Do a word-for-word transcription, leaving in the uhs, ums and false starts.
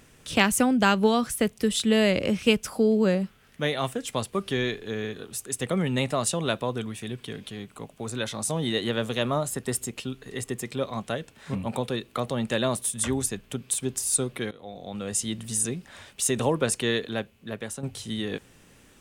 création d'avoir cette touche-là euh, rétro. Euh... Ben, en fait, je pense pas que... Euh, c'était comme une intention de la part de Louis-Philippe qui, qui, qui a composé la chanson. Il y avait vraiment cette esthétique-là, esthétique-là en tête. Mm. Donc, quand on, quand on est allé en studio, c'est tout de suite ça qu'on on a essayé de viser. Puis c'est drôle parce que la, la personne qui... Euh,